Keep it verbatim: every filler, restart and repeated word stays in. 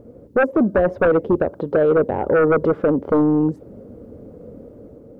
What's the best way to keep up to date about all the different things?